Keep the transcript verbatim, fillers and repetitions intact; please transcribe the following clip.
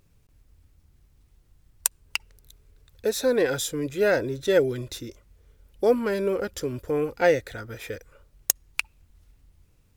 Esiane asomdwoe a Niger wɔ nti, wɔn man no atu mpɔn ayɛ krabɛhwɛ.